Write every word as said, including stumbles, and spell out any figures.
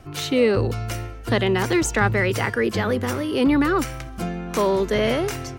Chew. Put another strawberry daiquiri Jelly Belly in your mouth. Hold it.